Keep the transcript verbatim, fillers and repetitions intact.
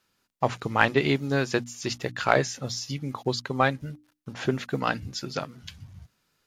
Auf Gemeindeebene setzt sich der Kreis aus sieben Großgemeinden und fünf Gemeinden zusammen.